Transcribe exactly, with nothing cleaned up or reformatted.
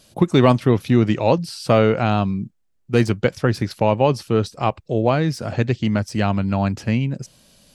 quickly run through a few of the odds. So um, these are Bet three sixty-five odds. First up, always, uh, Hideki Matsuyama nineteen,